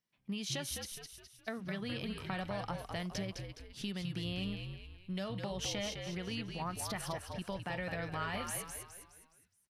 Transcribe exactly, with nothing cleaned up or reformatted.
And he's just a really incredible, authentic human being. No bullshit, really wants to help people better their lives.